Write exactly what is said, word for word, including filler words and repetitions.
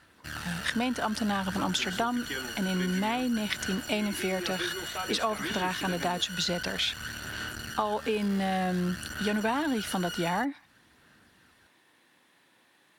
gemeenteambtenaren van Amsterdam en in mei negentien eenenveertig is overgedragen aan de Duitse bezetters. Al in uh, januari van dat jaar